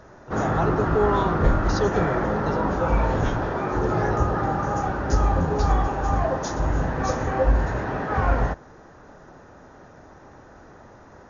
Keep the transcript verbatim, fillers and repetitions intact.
割とこう一生懸命やったじゃないですか。